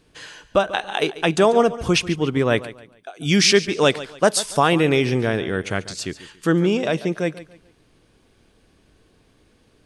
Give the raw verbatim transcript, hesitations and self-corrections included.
But I, I don't want to push people to be like, you should be, like, let's find an Asian guy that you're attracted to. For me, I think, like,